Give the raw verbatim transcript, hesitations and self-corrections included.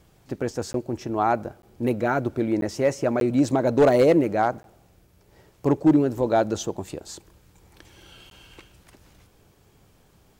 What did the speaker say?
de prestação continuada, negado pelo I N S S, e a maioria esmagadora é negada, procure um advogado da sua confiança.